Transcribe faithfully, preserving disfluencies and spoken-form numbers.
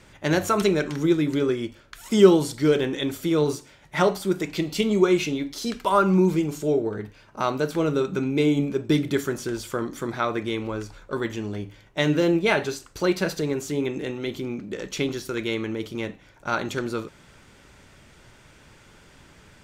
And that's something that really, really feels good and, and feels helps with the continuation. You keep on moving forward. Um, that's one of the, the main, the big differences from, from how the game was originally. And then, yeah, just playtesting and seeing and, and making changes to the game and making it uh, in terms of